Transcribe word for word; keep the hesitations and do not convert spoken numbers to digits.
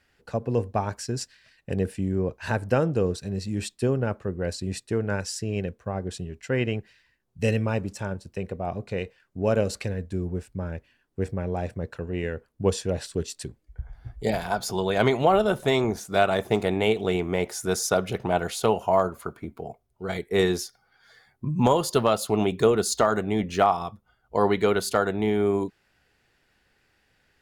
a couple of boxes. And if you have done those and you're still not progressing, you're still not seeing a progress in your trading, then it might be time to think about, okay, what else can I do with my with my life, my career? What should I switch to? Yeah, absolutely. I mean, one of the things that I think innately makes this subject matter so hard for people, right, is most of us, when we go to start a new job or we go to start a new